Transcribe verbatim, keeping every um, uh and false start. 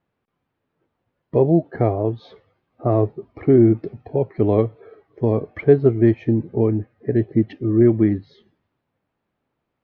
Bubble cars have proved popular for preservation on heritage railways.